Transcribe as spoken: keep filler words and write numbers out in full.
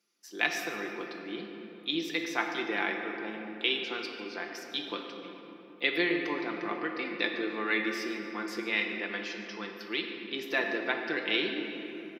is less than or equal to B is exactly the hyperplane A transpose X equal to B. A very important property that we've already seen once again in dimension two and three is that the vector A